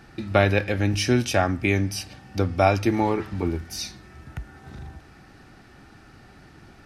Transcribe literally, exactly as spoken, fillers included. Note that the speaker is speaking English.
Beat by the eventual champions, the Baltimore Bullets.